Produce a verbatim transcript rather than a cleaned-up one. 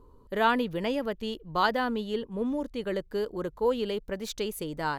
ராணி வினயவதி பாதாமியில் மும்மூர்த்திகளுக்கு ஒரு கோயிலை பிரதிஷ்டை செய்தார்.